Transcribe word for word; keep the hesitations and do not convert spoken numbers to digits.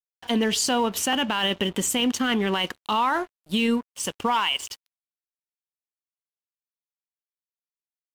and they're so upset about it, but at the same time, you're like, are you surprised?